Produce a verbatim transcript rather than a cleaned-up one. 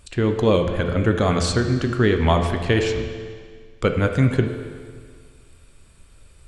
Steel Globe had undergone a certain degree of modification, but nothing could